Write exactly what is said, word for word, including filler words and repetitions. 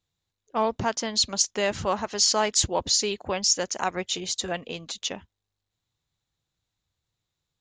All patterns must therefore have a site swap sequence that averages to an integer.